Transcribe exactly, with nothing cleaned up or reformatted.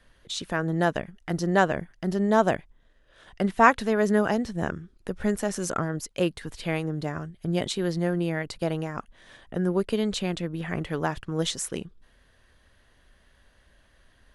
She found another, and another, and another. In fact, there was no end to them. The princess's arms ached with tearing them down, and yet she was no nearer to getting out, and the wicked enchanter behind her laughed maliciously.